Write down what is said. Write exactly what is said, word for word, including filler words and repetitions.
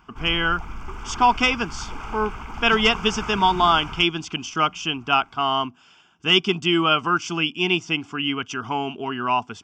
repair, just call Cavens, or better yet, visit them online, cavens construction dot com. They can do uh, virtually anything for you at your home or your office.